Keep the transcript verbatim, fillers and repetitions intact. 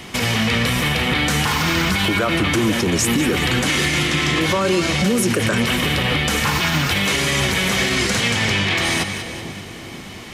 Когато думите не стигат, говори музиката.